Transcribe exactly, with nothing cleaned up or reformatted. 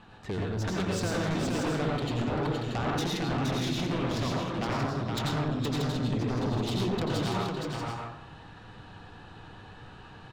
그 삼겹살 비싸게 기준으로 난치시 난치시 시도에서 나 천 이백 삼십 킬로그램 십일 점 사